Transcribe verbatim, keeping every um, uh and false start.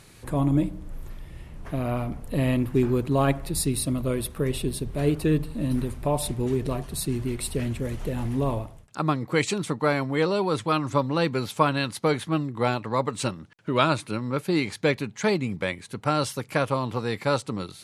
economy. Uh, and we would like to see some of those pressures abated, and if possible, we'd like to see the exchange rate down lower. Among questions for Graham Wheeler was one from Labour's finance spokesman Grant Robertson, who asked him if he expected trading banks to pass the cut on to their customers.